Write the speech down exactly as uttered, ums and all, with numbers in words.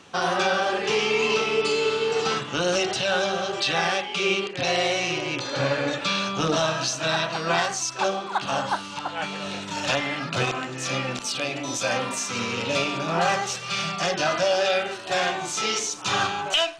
Little Jackie Paper loves that rascal Puff, and brings him strings and sealing wax and other fancy stuff.